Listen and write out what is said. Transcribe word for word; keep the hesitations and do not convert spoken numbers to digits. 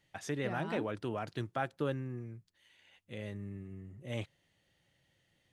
La serie de manga Ya. igual tuvo harto impacto en, en, en